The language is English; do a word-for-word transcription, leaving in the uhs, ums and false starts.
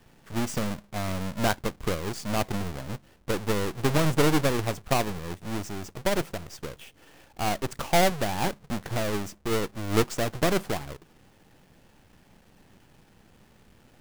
recent um, MacBook Pros, not the new one, but the, the ones that everybody has a problem with, uses a butterfly switch. Uh, it's called that because it looks like a butterfly.